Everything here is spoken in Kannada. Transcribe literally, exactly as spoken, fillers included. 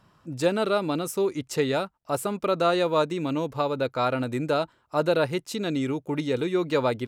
ಜನರ ಮನಸೋ ಇಚ್ಛೆಯ ಅಸಂಪ್ರದಾಯವಾದಿ ಮನೋಭಾವದ ಕಾರಣದಿಂದ ಅದರ ಹೆಚ್ಚಿನ ನೀರು ಕುಡಿಯಲು ಯೋಗ್ಯವಾಗಿಲ್ಲ.